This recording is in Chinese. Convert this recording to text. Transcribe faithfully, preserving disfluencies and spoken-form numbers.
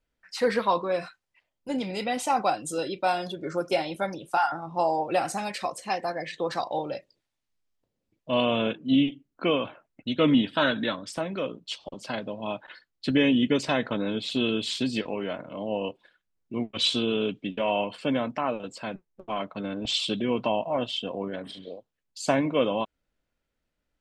确实好贵啊。那你们那边下馆子一般就比如说点一份米饭，然后两三个炒菜，大概是多少欧嘞？呃，一个一个米饭两三个炒菜的话，这边一个菜可能是十几欧元，然后如果是比较分量大的菜的话，可能十六到二十欧元左右。三个的话。